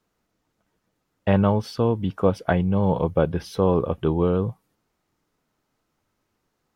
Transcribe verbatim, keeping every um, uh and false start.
And also because I know about the soul of the world.